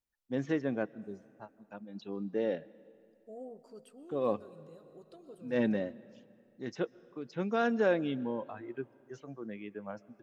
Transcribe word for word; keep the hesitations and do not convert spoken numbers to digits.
면세점 같은 데서 사- 가면 좋은데, 오, 그거 좋은 그, 생각인데요. 어떤 거 좀 네네. 있나요? 예, 저, 그 정관장이 뭐, 아, 이런 여성분에게 이런 말씀드리면